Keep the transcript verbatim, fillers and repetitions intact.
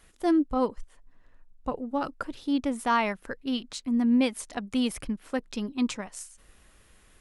them both. But what could he desire for each in the midst of these conflicting interests?